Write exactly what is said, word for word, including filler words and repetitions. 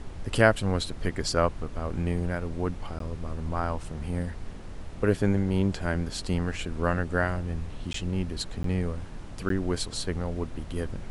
The captain was to pick us up about noon at a woodpile about a mile from here, but if in the meantime the steamer should run aground and he should need his canoe, a three-whistle signal would be given.